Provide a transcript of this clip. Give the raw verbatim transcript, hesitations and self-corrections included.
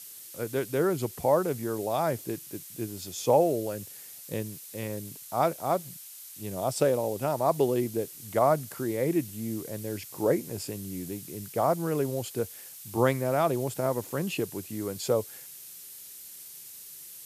uh, there, there is a part of your life that, that, that is a soul. And, and, and I, I, you know, I say it all the time. I believe that God created you and there's greatness in you. The, and God really wants to bring that out. He wants to have a friendship with you. And so